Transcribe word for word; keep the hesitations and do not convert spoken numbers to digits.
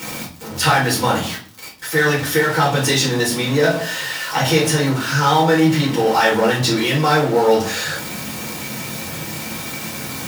Time is money. Fairly fair compensation in this media. I can't tell you how many people I run into in my world